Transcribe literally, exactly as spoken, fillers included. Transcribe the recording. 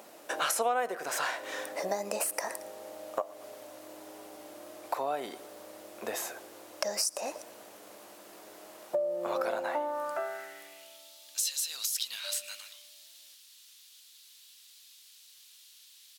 遊ばないでください。不満ですか？あ、怖いです。どうして？わからない。先生を好きなはずなのに。